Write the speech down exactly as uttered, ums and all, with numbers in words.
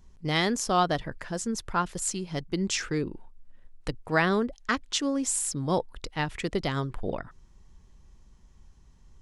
Nan saw that her cousin's prophecy had been true. The ground actually smoked after the downpour.